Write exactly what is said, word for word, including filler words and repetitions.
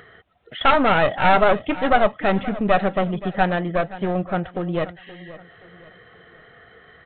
Schau mal, aber es gibt überhaupt keinen Typen, der tatsächlich die Kanalisation kontrolliert.